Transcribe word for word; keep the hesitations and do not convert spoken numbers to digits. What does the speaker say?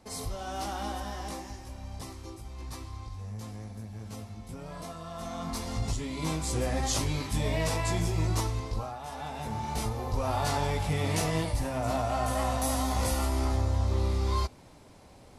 Dreams that you dare to, why, why can't I?